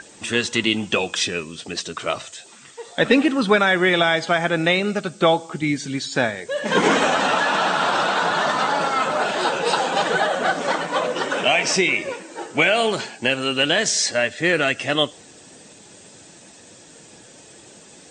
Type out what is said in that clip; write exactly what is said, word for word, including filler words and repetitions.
Interested in dog shows, Mister Croft? I think it was when I realized I had a name that a dog could easily say. I see. Well, nevertheless, I fear I cannot